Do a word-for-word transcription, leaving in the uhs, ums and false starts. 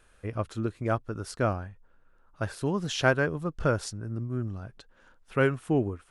After looking up at the sky, I saw the shadow of a person in the moonlight, thrown forward